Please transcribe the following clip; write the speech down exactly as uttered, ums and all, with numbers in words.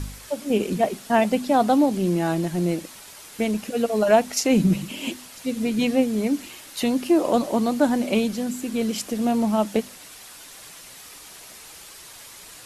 Tabii ya içerideki adam olayım yani hani beni köle olarak şey mi bir bir gireyim. Çünkü on- ona da hani agency geliştirme muhabbet